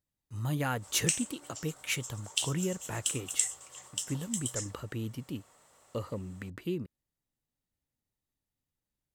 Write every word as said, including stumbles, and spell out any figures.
मया झटिति अपेक्षितं कोरियर् प्याकेज् विलम्बितं भवेदिति अहं बिभेमि।